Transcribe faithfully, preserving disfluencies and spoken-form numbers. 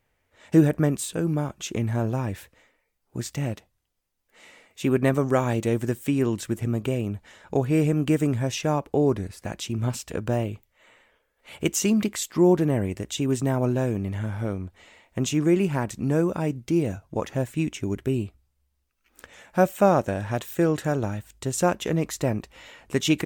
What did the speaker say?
who had meant so much in her life, was dead. She would never ride over the fields with him again, or hear him giving her sharp orders that she must obey. It seemed extraordinary that she was now alone in her home, and she really had no idea what her future would be. Her father had filled her life to such an extent that she could